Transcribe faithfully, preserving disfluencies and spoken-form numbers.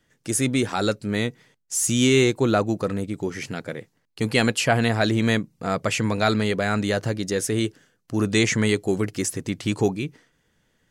किसी भी हालत में सीएए को लागू करने की कोशिश ना करे, क्योंकि अमित शाह ने हाल ही में पश्चिम बंगाल में ये बयान दिया था कि जैसे ही पूरे देश में ये कोविड की स्थिति ठीक होगी